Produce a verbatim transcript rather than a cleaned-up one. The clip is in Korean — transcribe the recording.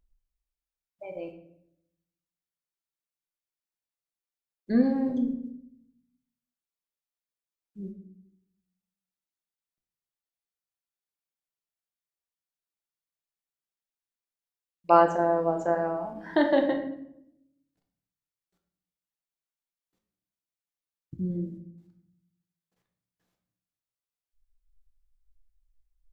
네네. 음. 음. 맞아요, 맞아요. 음.